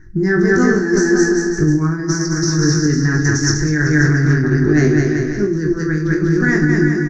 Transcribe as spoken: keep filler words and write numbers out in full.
Nevertheless, the wise sorcerer did not despair in any way to liberate the friend.